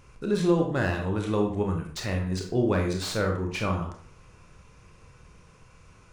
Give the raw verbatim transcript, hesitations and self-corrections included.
The little old man or little old woman of ten is always a cerebral child.